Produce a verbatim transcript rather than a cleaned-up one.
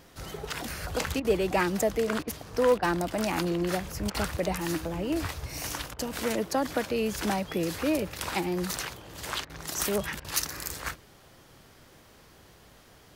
कति धेरै घाम छ त्यही पनि यस्तो घाममा पनि हामी हिँडिरहेको छौँ चटपटे खानुको लागि चटपटे चटपटे is my favourite and so